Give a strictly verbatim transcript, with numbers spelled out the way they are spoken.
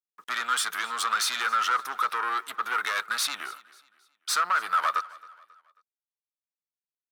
Переносит вину за насилие на жертву, которую и подвергает насилию. Сама виновата.